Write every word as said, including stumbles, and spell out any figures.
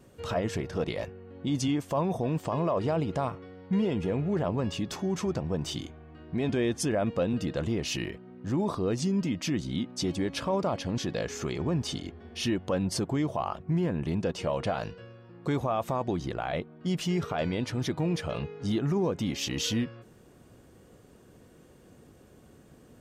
排水特点以及防洪防涝压力大、面源污染问题突出等问题。面对自然本底的劣势，如何因地制宜解决超大城市的水问题，是本次规划面临的挑战。规划发布以来，一批海绵城市工程已落地实施。